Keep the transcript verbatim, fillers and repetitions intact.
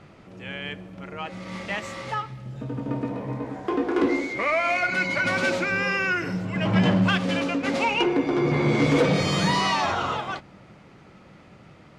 De protesta. Sir Tennessee! Una bella pagina del